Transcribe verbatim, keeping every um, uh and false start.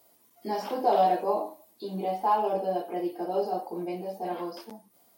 Nascut a l'Aragó, ingressà a l'orde de predicadors al convent de Saragossa.